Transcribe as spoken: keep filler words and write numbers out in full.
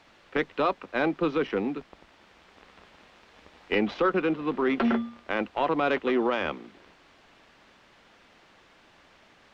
picked up and positioned, inserted into the breech, and automatically rammed.